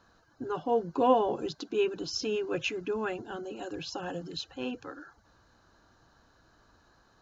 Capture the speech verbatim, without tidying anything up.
The whole goal is to be able to see what you're doing on the other side of this paper.